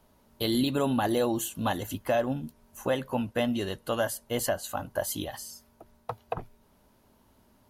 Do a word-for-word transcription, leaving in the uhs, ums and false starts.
El libro Malleus Maleficarum fue el compendio de todas esas fantasías.